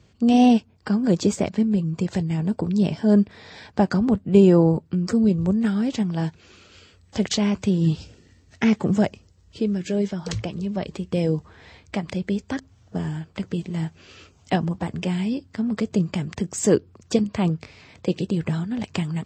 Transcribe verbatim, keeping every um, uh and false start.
nghe, có người chia sẻ với mình thì phần nào nó cũng nhẹ hơn. Và có một điều Phương Huyền muốn nói rằng là thực ra thì ai cũng vậy. Khi mà rơi vào hoàn cảnh như vậy thì đều cảm thấy bế tắc. Và đặc biệt là ở một bạn gái có một cái tình cảm thực sự chân thành thì cái điều đó nó lại càng nặng